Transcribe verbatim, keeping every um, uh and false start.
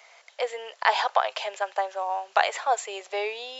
as in I help out in camp sometimes lor but it's how to say it's very